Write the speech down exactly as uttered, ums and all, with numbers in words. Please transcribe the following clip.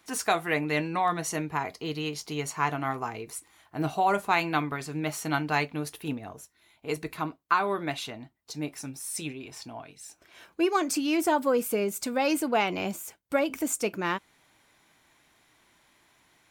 discovering the enormous impact A D H D has had on our lives and the horrifying numbers of missed and undiagnosed females, it has become our mission to make some serious noise. We want to use our voices to raise awareness, break the stigma,